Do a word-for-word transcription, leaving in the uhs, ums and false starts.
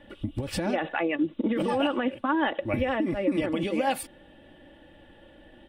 What's that? Yes, I am. You're blowing up my spot. Right. Yes, I am. Yeah, but you left.